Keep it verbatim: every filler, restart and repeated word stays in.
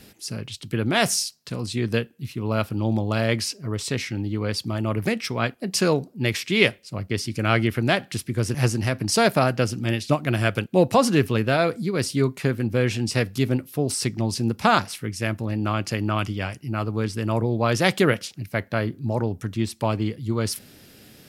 So just a bit of maths tells you that if you allow for normal lags, a recession in the U S may not eventuate until next year. So I guess you can argue from that, just because it hasn't happened so far doesn't mean it's not going to happen. More positively though, U S yield curve inversions have given false signals in the past, for example in nineteen ninety-eight. In other words, they're not always accurate. In fact, a model produced by the U S